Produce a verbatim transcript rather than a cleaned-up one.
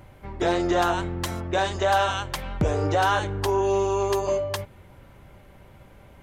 Ganja, ganja, ganjaku.